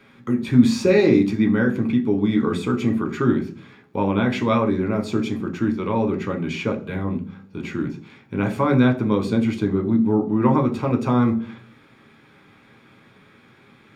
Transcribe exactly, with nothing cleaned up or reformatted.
who say to the American people, we are searching for truth, while in actuality, they're not searching for truth at all. They're trying to shut down the truth. And I find that the most interesting, but we, we're, we don't have a ton of time